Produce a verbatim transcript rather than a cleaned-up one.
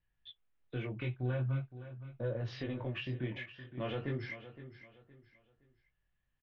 Ou seja, o que é que leva a, a serem como constituídos? Nós já temos